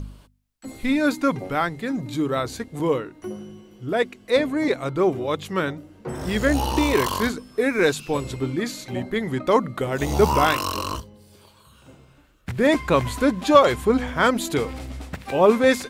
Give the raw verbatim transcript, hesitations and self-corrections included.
Here's the bank in Jurassic World. Like every other watchman, even T-Rex is irresponsibly sleeping without guarding the bank. There comes the joyful hamster, always